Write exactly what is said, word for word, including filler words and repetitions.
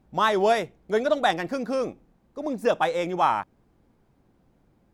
ไม่เว้ยเงินก็ต้องแบ่งกันครึ่งๆก็มึงเสือกไปเองดีกว่า